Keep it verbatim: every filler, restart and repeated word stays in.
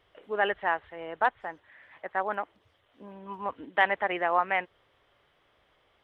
udaletzeaz e, batzen. Eta, bueno, danetari dago hemen.